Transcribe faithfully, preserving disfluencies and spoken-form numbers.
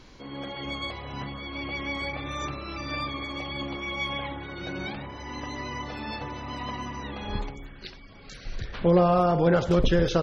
Hola, buenas noches a